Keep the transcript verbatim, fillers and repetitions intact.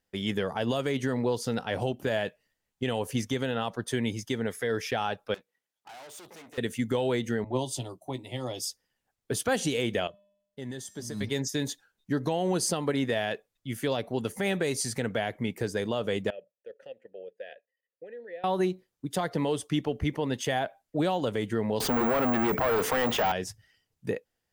either. I love Adrian Wilson. I hope that, you know, if he's given an opportunity, he's given a fair shot. But I also think that if you go Adrian Wilson or Quentin Harris, especially A-Dub in this specific mm-hmm. instance, you're going with somebody that you feel like, well, the fan base is going to back me because they love A-Dub. They're comfortable with that. When in reality, we talk to most people, people in the chat, we all love Adrian Wilson. We want him to be a part of the franchise. That